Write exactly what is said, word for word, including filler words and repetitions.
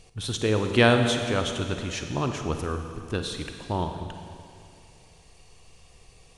Missus Dale again suggested that he should lunch with her, but this he declined.